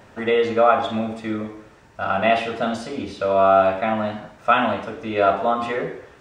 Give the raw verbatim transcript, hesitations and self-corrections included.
Three days ago I just moved to uh, Nashville, Tennessee, so I uh, finally, finally took the uh, plunge here.